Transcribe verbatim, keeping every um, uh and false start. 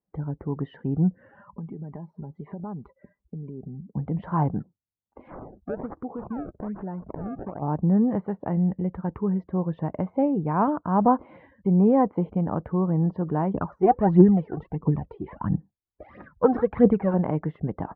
Literatur geschrieben und über das, was sie verband im Leben und im Schreiben. Dieses Buch ist nicht ganz leicht einzuordnen. Es ist ein literaturhistorischer Essay, ja, aber sie nähert sich den Autorinnen zugleich auch sehr persönlich und spekulativ an. Unsere Kritikerin Elke Schmitter